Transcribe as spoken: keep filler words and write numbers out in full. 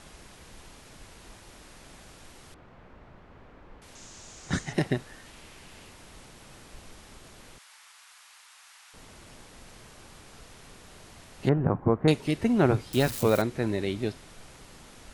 Qué loco, ¿qué, qué tecnologías podrán tener ellos?